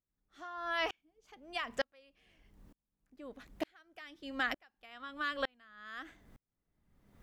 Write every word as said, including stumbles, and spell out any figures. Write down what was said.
เฮ้ยฉันอยากจะไปอยู่ท่ามกลางหิมะกับแกมากๆเลยนะ